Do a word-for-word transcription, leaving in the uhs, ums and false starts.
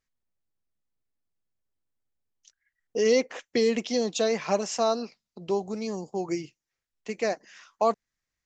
एक पेड़ की ऊंचाई हर साल दोगुनी हो हो गई। ठीक है। और